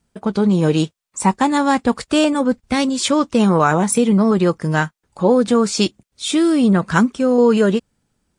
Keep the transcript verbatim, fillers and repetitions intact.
ことにより、魚は特定の物体に焦点を合わせる能力が向上し、周囲の環境をより